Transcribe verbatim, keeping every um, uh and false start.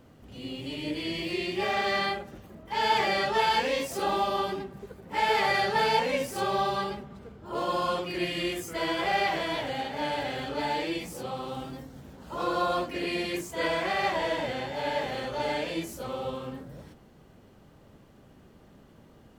Kyrie eleison, eleison, o Christe eleison, o Christe eleison.